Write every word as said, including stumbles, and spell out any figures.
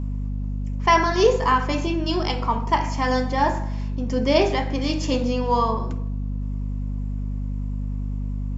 families are facing new and complex challenges in today's rapidly changing world.